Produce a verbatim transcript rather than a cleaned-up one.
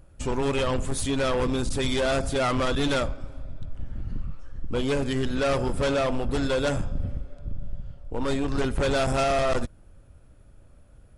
شرور أنفسنا ومن سيئات أعمالنا من يهده الله فلا مضل له ومن يضلل فلا هادي